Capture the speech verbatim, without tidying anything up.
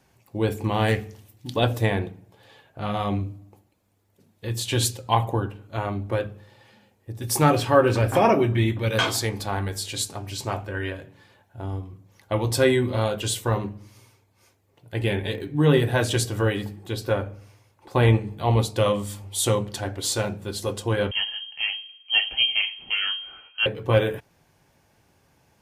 with my left hand. Um, it's just awkward, um, but it, it's not as hard as I thought it would be, but at the same time, it's just, I'm just not there yet. Um, I will tell you, uh, just from, again, it really, it has just a very, just a plain, almost Dove soap type of scent, this Latoya, but it,